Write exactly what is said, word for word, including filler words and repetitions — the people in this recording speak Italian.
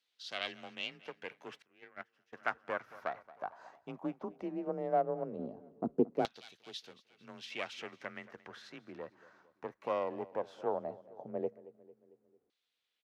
Sarà il momento per costruire una società perfetta, in cui tutti vivono in armonia. Ma peccato che questo non sia assolutamente possibile, perché le persone, come le